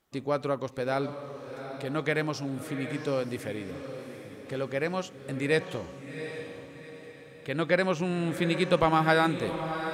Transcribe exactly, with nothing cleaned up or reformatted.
veinticuatro a Cospedal que no queremos un finiquito en diferido, que lo queremos en directo, que no queremos un finiquito para más adelante.